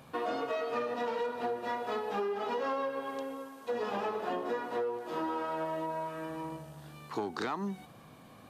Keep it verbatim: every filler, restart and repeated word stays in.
Programm